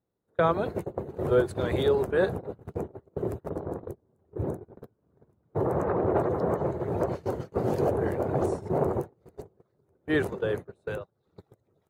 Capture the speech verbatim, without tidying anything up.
coming, but it's going to heal a bit. Very nice. Beautiful day for sale.